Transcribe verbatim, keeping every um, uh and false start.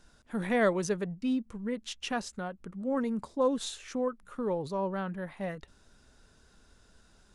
Her hair was of a deep, rich chestnut, but worn in close, short curls all round her head.